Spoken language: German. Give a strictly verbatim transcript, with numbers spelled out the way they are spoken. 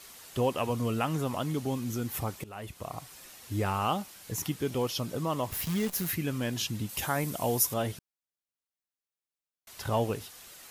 dort aber nur langsam angebunden sind, vergleichbar. Ja, es gibt in Deutschland immer noch viel zu viele Menschen, die kein ausreichend traurig.